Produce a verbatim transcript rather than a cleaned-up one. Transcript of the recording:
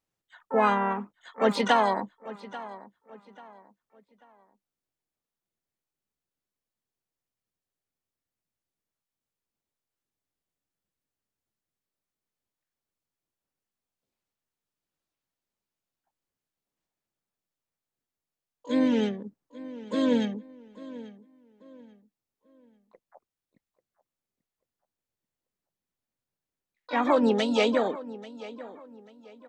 哇，我知道，我知道，我知道，我知道。嗯，嗯，嗯，嗯，嗯。然后你们也有